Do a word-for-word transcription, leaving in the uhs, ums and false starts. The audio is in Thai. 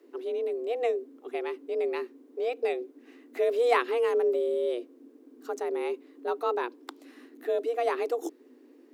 เอาพี่นิดหนึ่งนิดหนึ่งโอเคไหมนิดหนึ่งนะนิดหนึ่งคือพี่อยากให้งานมันดีเข้าใจไหมแล้วก็แบบคือพี่ก็อยากให้ทุก